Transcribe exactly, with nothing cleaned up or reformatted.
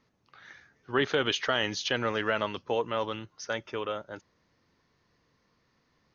The refurbished trains generally ran on the Port Melbourne, St Kilda and